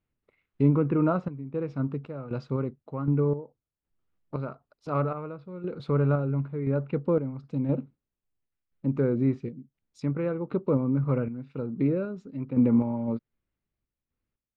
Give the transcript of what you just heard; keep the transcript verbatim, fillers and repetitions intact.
Y encontré una bastante interesante que habla sobre cuándo, o sea, ahora habla sobre, sobre la longevidad que podremos tener. Entonces dice, siempre hay algo que podemos mejorar en nuestras vidas, entendemos